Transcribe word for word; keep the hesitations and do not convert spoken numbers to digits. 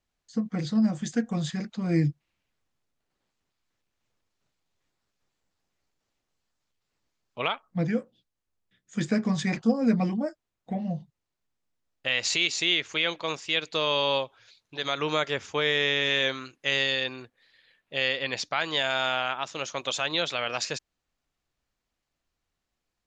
Esta persona, fuiste al concierto de... Hola. Mario, ¿fuiste al concierto de Maluma? ¿Cómo? Eh, sí, sí, fui a un concierto de Maluma que fue mm, en, eh, en España hace unos cuantos años. La verdad es que